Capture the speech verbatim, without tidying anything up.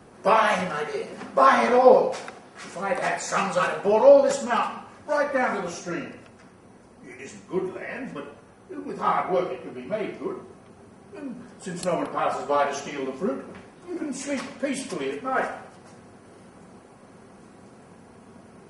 Buy, my dear, buy it all. If I'd had sons, I'd have bought all this mountain, right down to the stream. It isn't good land, but with hard work it can be made good. And since no one passes by to steal the fruit, you can sleep peacefully at night.